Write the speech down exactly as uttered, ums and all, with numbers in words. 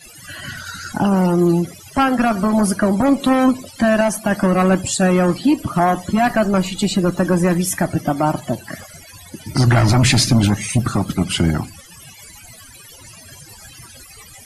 Um, punk rock był muzyką buntu, teraz taką rolę przejął hip-hop. Jak odnosicie się do tego zjawiska, pyta Bartek. Zgadzam się z tym, że hip-hop to przejął.